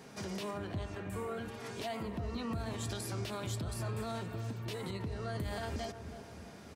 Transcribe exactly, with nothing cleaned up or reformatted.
Боль, это боль, я не понимаю, что со мной, что со мной. Люди говорят,